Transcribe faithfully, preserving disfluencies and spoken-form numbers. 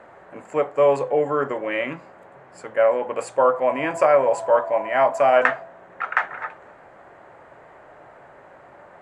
and flip those over the wing. So we've got a little bit of sparkle on the inside, a little sparkle on the outside.